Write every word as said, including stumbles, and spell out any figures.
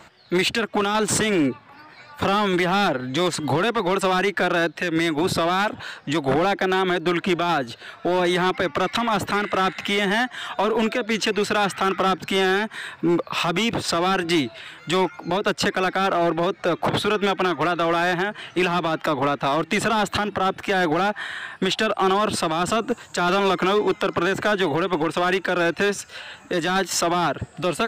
Mister Kunal Singh from Bihar, जो घोड़े पर घोड़सवारी कर रहे थे, मेघू सवार, जो घोड़ा का नाम है दुल्कीबाज, वो यहाँ पे प्रथम स्थान प्राप्त किए हैं। और उनके पीछे दूसरा स्थान प्राप्त किए हैं हबीब सवार जी, जो बहुत अच्छे कलाकार और बहुत खूबसूरत में अपना घोड़ा दौड़ाए हैं। इलाहाबाद का घोड़ा था। और तीसरा स्थान प्राप्त किया है घोड़ा मिस्टर अनवर सभासद, चादन लखनऊ उत्तर प्रदेश का, जो घोड़े पर घोड़सवारी कर रहे थे एजाज सवार। दर्शक